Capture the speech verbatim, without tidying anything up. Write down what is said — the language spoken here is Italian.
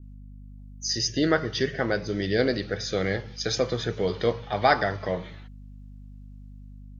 Si stima che circa mezzo milione di persone sia stato sepolto a Vagan'kov.